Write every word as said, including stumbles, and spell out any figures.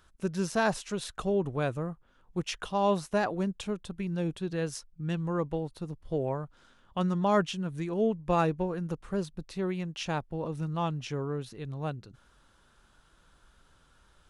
The disastrous cold weather, which caused that winter to be noted as memorable to the poor, on the margin of the old Bible in the Presbyterian chapel of the Nonjurors in London.